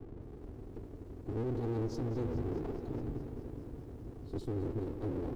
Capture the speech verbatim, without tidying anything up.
Jangan sampai sesungguhnya Allah